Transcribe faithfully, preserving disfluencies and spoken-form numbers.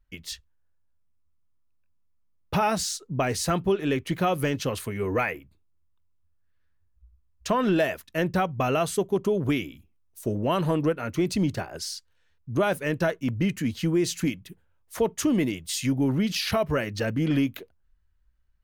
it. Pass by Sample Electrical Ventures for your ride. Turn left, enter Bala Sokoto Way for one hundred twenty meters. Drive enter Ibitu Ikiwe Street. For two minutes, you go reach ShopRite Jabi Lake